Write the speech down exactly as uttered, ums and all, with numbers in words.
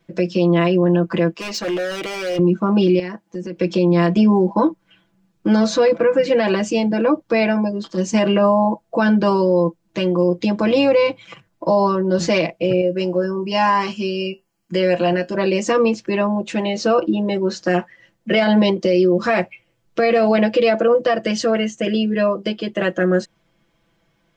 pequeña y bueno, creo que eso lo heredé de mi familia. Desde pequeña dibujo. No soy profesional haciéndolo, pero me gusta hacerlo cuando tengo tiempo libre o no sé, eh, vengo de un viaje, de ver la naturaleza, me inspiro mucho en eso y me gusta realmente dibujar. Pero bueno, quería preguntarte sobre este libro, ¿de qué trata más?